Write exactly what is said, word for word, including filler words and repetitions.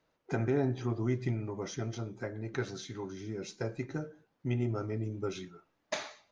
També ha introduït innovacions en tècniques de cirurgia estètica mínimament invasiva.